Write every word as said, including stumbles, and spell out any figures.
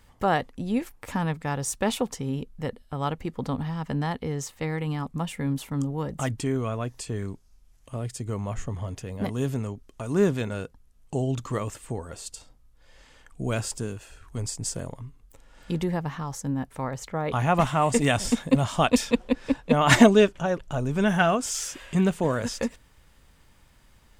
But you've kind of got a specialty that a lot of people don't have, and that is ferreting out mushrooms from the woods. I do. I like to I like to go mushroom hunting. I live in the I live in a old growth forest west of Winston-Salem. You do have a house in that forest, right? I have a house, yes, in a hut. Now I live I, I live in a house in the forest.